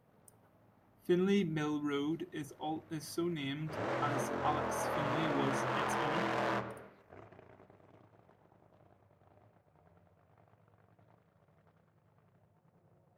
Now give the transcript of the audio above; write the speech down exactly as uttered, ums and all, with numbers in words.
Finley Mill Road is so named as Alex Finley was its owner.